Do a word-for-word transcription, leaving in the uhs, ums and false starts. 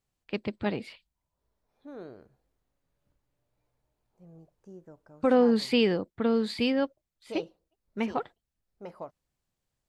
¿Qué te parece? Hmm, emitido, causado. Producido, producido, ¿sí? Sí, sí, ¿Mejor? mejor.